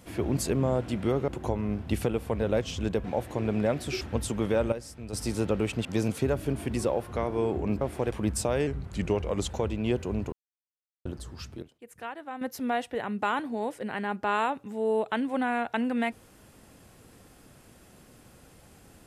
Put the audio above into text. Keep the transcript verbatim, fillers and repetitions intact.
Für uns immer, die Bürger bekommen die Fälle von der Leitstelle der aufkommenden Lärm zu und zu gewährleisten, dass diese dadurch nicht, wir sind federführend für diese Aufgabe und vor der Polizei, die dort alles koordiniert und zuspielt. Jetzt gerade waren wir zum Beispiel am Bahnhof in einer Bar, wo Anwohner angemerkt